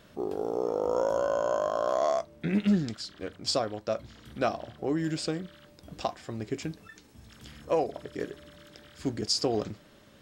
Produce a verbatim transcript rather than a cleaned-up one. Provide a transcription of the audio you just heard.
Sorry about that. Now, what were you just saying? A pot from the kitchen? Oh, I get it. Food gets stolen.